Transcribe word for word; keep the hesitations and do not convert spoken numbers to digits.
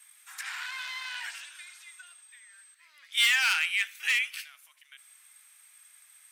Yeah, you think?